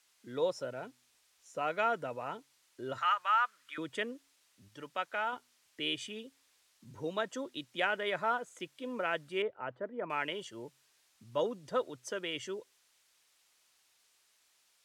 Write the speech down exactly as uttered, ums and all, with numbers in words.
लोसर, सागादवा, ल्हाबाब्ड्यूचेन्, द्रुपका, तेशी, भुमचु इत्यादयः सिक्किम् राज्ये आचर्यमाणेषु बौद्ध उत्सवेषु